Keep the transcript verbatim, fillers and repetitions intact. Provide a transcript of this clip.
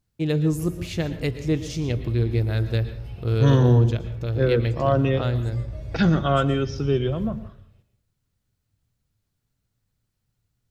Yine hızlı pişen etler için yapılıyor genelde e, hmm. o ocakta evet, yemek. Ani, aynen. ani ısı veriyor ama.